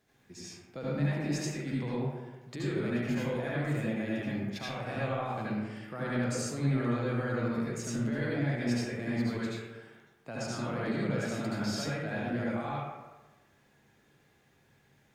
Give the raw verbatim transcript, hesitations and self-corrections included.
But mechanistic people do, and they control everything, and they can chop the head off and grind up a spleen or a liver and look at some very mechanistic things, which that's not what I do, but I sometimes cite that. And you go, ah,